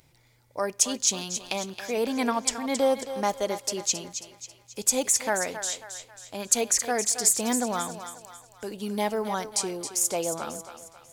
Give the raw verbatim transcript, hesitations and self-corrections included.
or teaching and creating an alternative method of teaching. It takes courage, and it takes courage to stand alone, but you never want to stay alone.